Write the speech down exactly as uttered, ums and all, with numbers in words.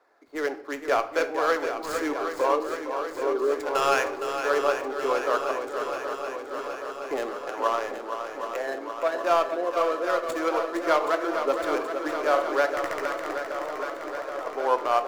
here in Freakout February with Super Funk, and I very much enjoyed our conversation with Kim and Ryan. And you find out more about what they're up to in the Freakout Records, up to it, Freakout Records, more about